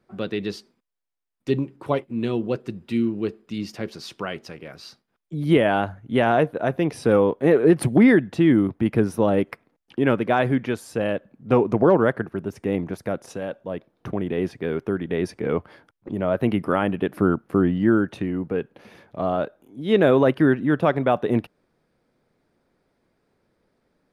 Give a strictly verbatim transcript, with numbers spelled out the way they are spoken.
but they just didn't quite know what to do with these types of sprites, I guess. Yeah, yeah, I th- I think so. It, it's weird too because like, you know, the guy who just set the the world record for this game just got set like twenty days ago, thirty days ago. You know, I think he grinded it for, for a year or two, but uh, you know, like you were you were talking about the in-